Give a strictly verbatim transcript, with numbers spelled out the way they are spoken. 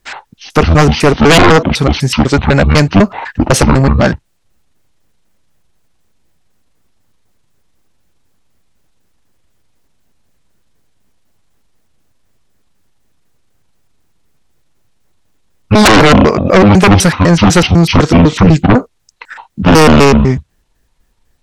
personas de cierto grado, personas sin cierto entrenamiento, pasan muy mal. Pero obviamente las agencias hacen un cierto filtro de